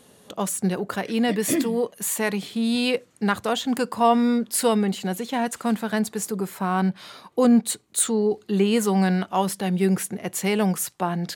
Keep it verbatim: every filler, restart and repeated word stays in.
Osten der Ukraine bist du, Serhii, nach Deutschland gekommen, zur Münchner Sicherheitskonferenz bist du gefahren und zu Lesungen aus deinem jüngsten Erzählungsband